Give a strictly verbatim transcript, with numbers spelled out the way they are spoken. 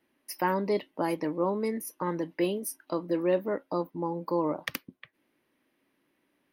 was founded by the Romans on the banks of the river of Mongora.